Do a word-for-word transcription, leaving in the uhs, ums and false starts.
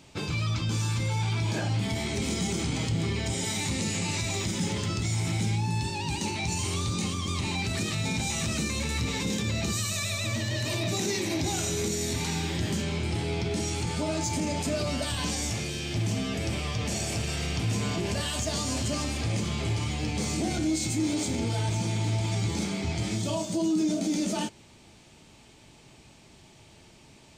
Can't tell lies. Lies on the tongue. When the streets are rising. Don't believe me if I